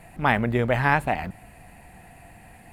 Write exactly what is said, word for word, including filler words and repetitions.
ใหม่มันยืมไปห้าแสน